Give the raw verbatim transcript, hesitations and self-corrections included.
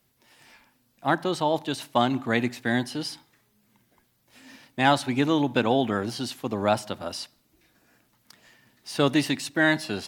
Aren't those all just fun, great experiences? Now, as we get a little bit older, this is for the rest of us. So these experiences,